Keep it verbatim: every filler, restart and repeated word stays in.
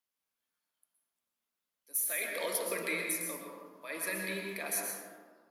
The site also contains a Byzantine castle.